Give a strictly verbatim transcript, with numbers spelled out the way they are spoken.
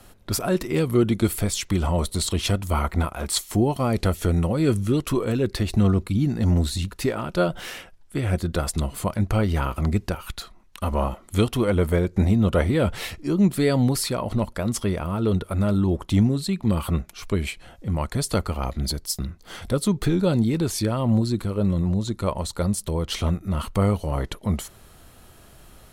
Das altehrwürdige Festspielhaus des Richard Wagner als Vorreiter für neue virtuelle Technologien im Musiktheater? Wer hätte das noch vor ein paar Jahren gedacht? Aber virtuelle Welten hin oder her, irgendwer muss ja auch noch ganz real und analog die Musik machen, sprich im Orchestergraben sitzen. Dazu pilgern jedes Jahr Musikerinnen und Musiker aus ganz Deutschland nach Bayreuth und